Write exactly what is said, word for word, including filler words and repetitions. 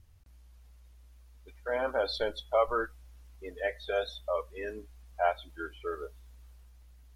The tram has since covered in excess of in passenger service.